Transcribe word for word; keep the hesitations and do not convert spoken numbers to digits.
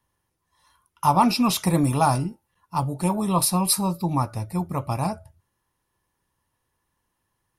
Abans no es cremi l'all, aboqueu-hi la salsa de tomata que heu preparat.